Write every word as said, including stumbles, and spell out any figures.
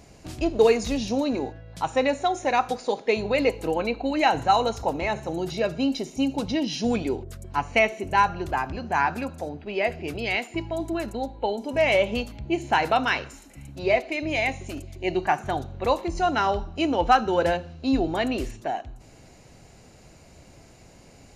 e dois de junho. A seleção será por sorteio eletrônico e as aulas começam no dia vinte e cinco de julho. Acesse w w w ponto i f m s ponto edu ponto b r e saiba mais. I F M S, educação profissional, inovadora e humanista.